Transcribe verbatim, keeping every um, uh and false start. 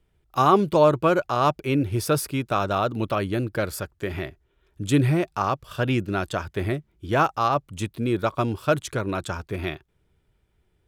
عام طور پر آپ ان حصص کی تعداد متعین کر سکتے ہیں جنہیں آپ خریدنا چاہتے ہیں یا آپ جتنی رقم خرچ کرنا چاہتے ہیں۔